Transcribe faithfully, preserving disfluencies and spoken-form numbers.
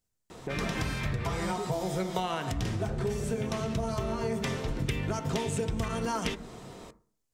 La cosa è male, la cosa è male, la cosa è male.